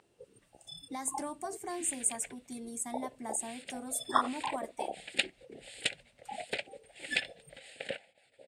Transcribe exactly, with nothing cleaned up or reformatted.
Las tropas francesas utilizan la Plaza de Toros como cuartel.